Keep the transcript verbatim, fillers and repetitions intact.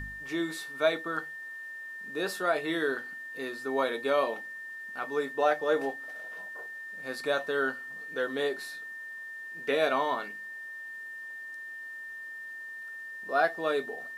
juice, vapor. This right here is the way to go. I believe Black Label has got their their mix dead on. Black Label.